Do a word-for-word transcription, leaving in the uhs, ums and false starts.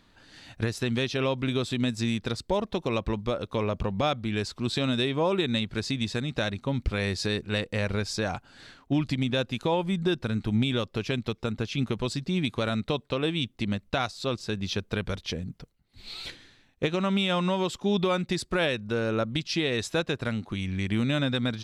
Resta invece l'obbligo sui mezzi di trasporto con la, prob- con la probabile esclusione dei voli e nei presidi sanitari comprese le R S A. Ultimi dati Covid, trentunomilaottocentottantacinque positivi, quarantotto le vittime, tasso al sedici virgola tre per cento. Economia, un nuovo scudo anti-spread. La B C E, state tranquilli, riunione d'emergenza